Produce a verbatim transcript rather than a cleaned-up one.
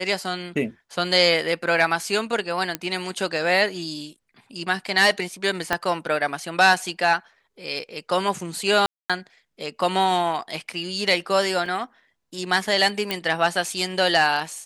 materias son, Sí, son de, de programación porque, bueno, tiene mucho que ver y, y más que nada al principio empezás con programación básica, eh, eh, cómo funciona, eh, cómo escribir el código, ¿no? Y más adelante, mientras vas haciendo las,